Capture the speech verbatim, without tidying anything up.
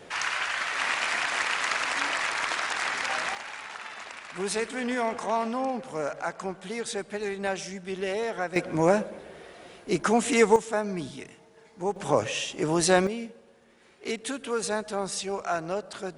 Vous êtes venus en grand nombre accomplir ce pèlerinage jubilaire avec moi et confier vos familles, vos proches et vos amis et toutes vos intentions à notre